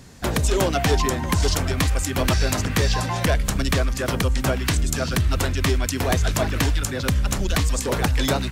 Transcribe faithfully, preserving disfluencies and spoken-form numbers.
ТО на плечи, дышим дымом, спасибо патеновским печам. Как манекенов держит, топ металлический стержень. На тренде дыма девайс, альфа-хербук разрежет. Откуда? С востока, кальяны